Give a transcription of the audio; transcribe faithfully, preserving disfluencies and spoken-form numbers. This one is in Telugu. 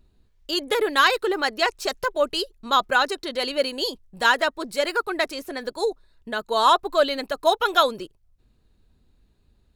ఇద్దరు నాయకుల మధ్య చెత్త పోటీ మా ప్రాజెక్ట్ డెలివరీని దాదాపు జరగకుండా చేసినందుకు నాకు ఆపుకోలేనంత కోపంగా ఉంది.